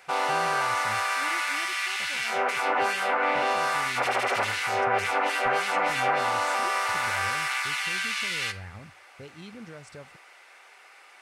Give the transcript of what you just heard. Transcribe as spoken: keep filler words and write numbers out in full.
They chase each other around. They even dressed up.